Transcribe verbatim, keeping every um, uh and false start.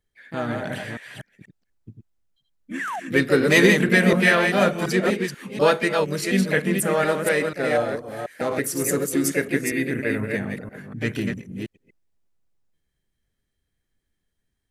हाँ बिल्कुल, मैं भी प्रिपेयर होके आऊंगा। तुझे भी बहुत एक मुश्किल कठिन सवालों का एक टॉपिक्स वो सब चूज करके मैं भी प्रिपेयर होके आऊंगा, देखेंगे।